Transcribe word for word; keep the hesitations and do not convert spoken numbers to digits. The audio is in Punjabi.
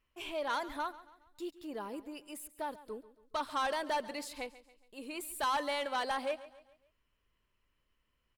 ਹੈਰਾਨ ਹਾਂ ਕੀ ਕਿਰਾਏ ਦੇ ਇਸ ਘਰ ਤੋਂ ਪਹਾੜਾਂ ਦਾ ਦ੍ਰਿਸ਼ ਹੈ। ਇਹ ਸਾਹ ਲੈਣ ਵਾਲਾ ਹੈ!